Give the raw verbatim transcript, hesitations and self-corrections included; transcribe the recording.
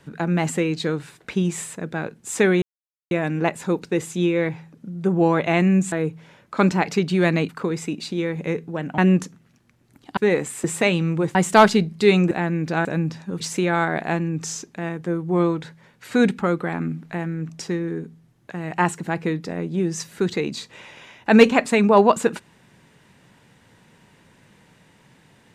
a message of peace about Syria and let's hope this year the war ends. I contacted U N H C R, of course, each year it went on. And this, the same with, I started doing, and uh, and U N H C R and uh, the World Food Programme um, to uh, ask if I could uh, use footage. And they kept saying, well, what's it